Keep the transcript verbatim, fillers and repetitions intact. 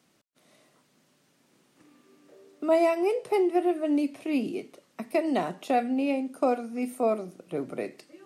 Mae angen penderfynu pryd ac yna trefnu ein cwrdd i ffwrdd rhywbryd.